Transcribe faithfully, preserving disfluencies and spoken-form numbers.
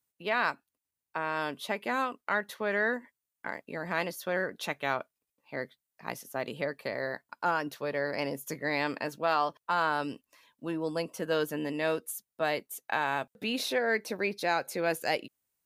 yeah, uh, check out our Twitter, our, Your Highness Twitter. Check out Hair High Society Hair Care on Twitter and Instagram as well. Um, we will link to those in the notes, but uh, be sure to reach out to us at